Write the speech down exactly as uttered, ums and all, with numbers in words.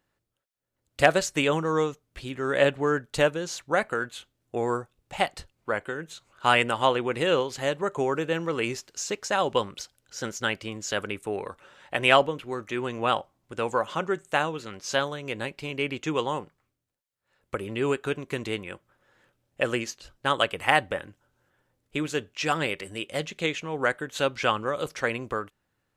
Tevis, the owner of Peter Edward Tevis Records, or Pet Records, high in the Hollywood Hills, had recorded and released six albums since nineteen seventy-four, and the albums were doing well, with over one hundred thousand selling in nineteen eighty-two alone. But he knew it couldn't continue. At least, not like it had been. He was a giant in the educational record subgenre of training bird.